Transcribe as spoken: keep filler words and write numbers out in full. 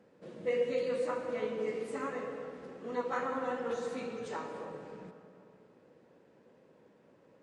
perché io sappia indirizzare una parola allo sfiduciato.